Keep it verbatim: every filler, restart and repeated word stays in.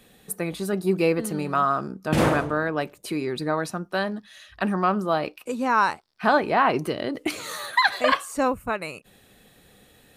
thing. She's like, you gave it to me, Mm. mom. Don't you remember? Like two years ago or something. And her mom's like, Yeah, hell yeah, I did. it's so funny.